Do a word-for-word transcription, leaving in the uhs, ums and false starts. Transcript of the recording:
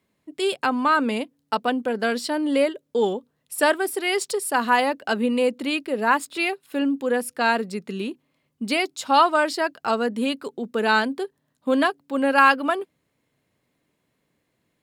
दयंती अम्मामे अपन प्रदर्शन लेल ओ सर्वश्रेष्ठ सहायक अभिनेत्रीक राष्ट्रीय फिल्म पुरस्कार जीतलीह, जे छओ वर्षक अवधिक उपरान्त हुनक पुनरागमन।